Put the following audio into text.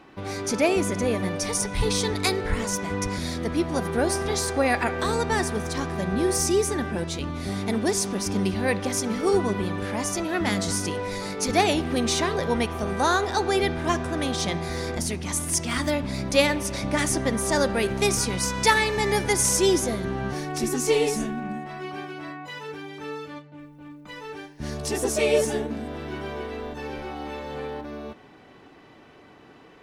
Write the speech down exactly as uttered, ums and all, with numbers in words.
Today is a day of anticipation and prospect. The people of Grosvenor Square are all abuzz with talk of a new season approaching, and whispers can be heard guessing who will be impressing Her Majesty. Today, Queen Charlotte will make the long-awaited proclamation as her guests gather, dance, gossip, and celebrate this year's Diamond of the Season. 'Tis the season. 'Tis the season.